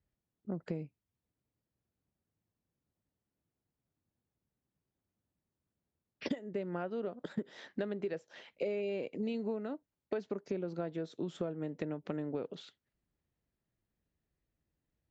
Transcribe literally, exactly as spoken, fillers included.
okey. De maduro. No, mentiras. Eh, ninguno, pues, porque los gallos usualmente no ponen huevos.